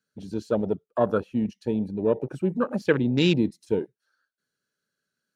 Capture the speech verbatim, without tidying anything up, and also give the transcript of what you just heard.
to some of the other huge teams in the world because we've not necessarily needed to.